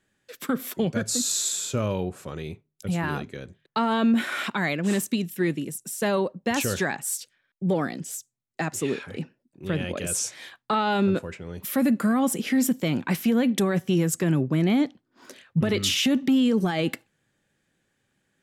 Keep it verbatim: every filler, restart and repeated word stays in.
perform. That's so funny. That's yeah. really good. Um, all right, I'm going to speed through these. So best sure. dressed, Lawrence, absolutely. Yeah, for yeah, the boys. I guess. Um, Unfortunately. For the girls, here's the thing. I feel like Dorothy is going to win it, but mm-hmm. it should be like